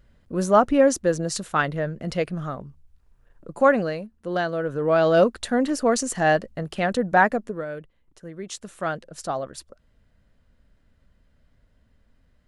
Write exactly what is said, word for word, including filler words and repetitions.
It was Lapierre's business to find him and take him home. Accordingly, the landlord of the Royal Oak turned his horse's head and cantered back up the road till he reached the front of Stolliver's place.